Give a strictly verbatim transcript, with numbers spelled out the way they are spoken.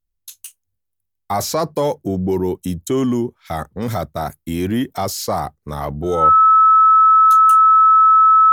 Asatọ ugboro itoolu ha nhata iri asaa na abụọ.